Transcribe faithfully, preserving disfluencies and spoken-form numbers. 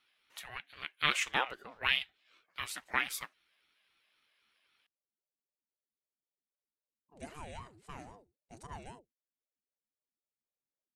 to an astronomical rate of sequence.